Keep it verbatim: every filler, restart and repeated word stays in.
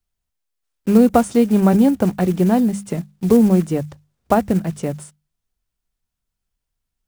Ну и последним моментом оригинальности был мой дед, папин отец.